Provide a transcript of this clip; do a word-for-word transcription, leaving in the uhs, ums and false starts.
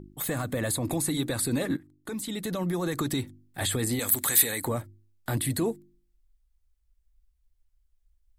Faire appel à son conseiller personnel, comme s'il était dans le bureau d'à côté. À choisir, vous préférez quoi? Un tuto?